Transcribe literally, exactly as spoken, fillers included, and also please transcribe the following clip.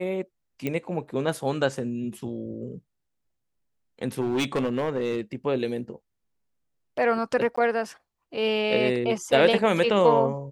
tiene como que unas ondas en su, en su icono, ¿no? De tipo de elemento. Pero no te recuerdas. Eh, Eh, es a ver, déjame eléctrico. meto.